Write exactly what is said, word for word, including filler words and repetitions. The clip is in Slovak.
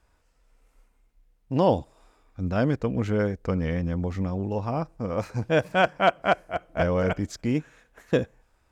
No, dajme tomu, že to nie je nemožná úloha, teoreticky.